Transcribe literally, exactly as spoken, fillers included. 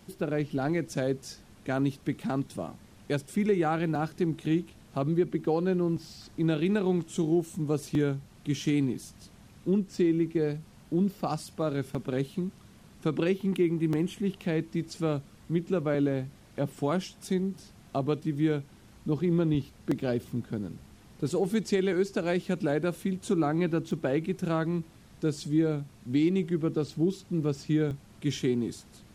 Österreich lange Zeit gar nicht bekannt war. Erst viele Jahre nach dem Krieg haben wir begonnen, uns in Erinnerung zu rufen, was hier geschehen ist. Unzählige, unfassbare Verbrechen, Verbrechen gegen die Menschlichkeit, die zwar mittlerweile erforscht sind, aber die wir noch immer nicht begreifen können. Das offizielle Österreich hat leider viel zu lange dazu beigetragen, dass wir wenig über das wussten, was hier geschehen ist.